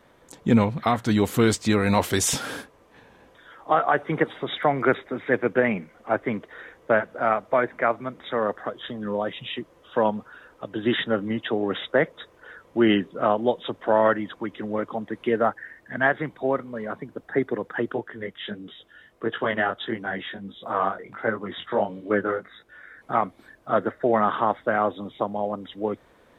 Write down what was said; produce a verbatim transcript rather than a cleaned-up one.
you know, after your first year in office? I, I think it's the strongest it's ever been. I think that uh, both governments are approaching the relationship from a position of mutual respect with uh, lots of priorities we can work on together. And as importantly, I think the people-to-people connections between our two nations are incredibly strong, whether it's um, uh, the four and a half thousand Samoans working